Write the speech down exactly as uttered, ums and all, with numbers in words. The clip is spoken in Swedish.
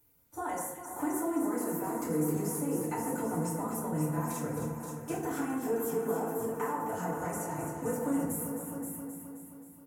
Plus, Quince only works with factories that use safe, ethical, and responsible manufacturing. Get the high-end goods you love without the high price tag with Quince.